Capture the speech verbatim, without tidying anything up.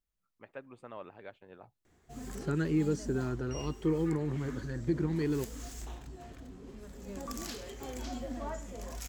محتاج له سنه ولا حاجه عشان يلعب. سنة ايه بس؟ ده ده لو قعد طول عمره عمره ما يبقى زي البيج رامي الا لو